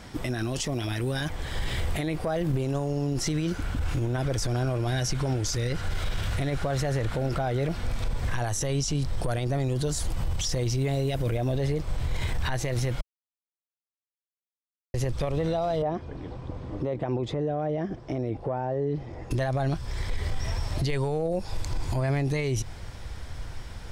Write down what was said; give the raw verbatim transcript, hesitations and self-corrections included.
En la noche, una madrugada, en el cual vino un civil, una persona normal así como ustedes, en el cual se acercó un caballero a las seis y cuarenta minutos, seis y media podríamos decir, hacia el sector, el sector del lado allá, del cambuche del lado allá, en el cual, de La Palma, llegó obviamente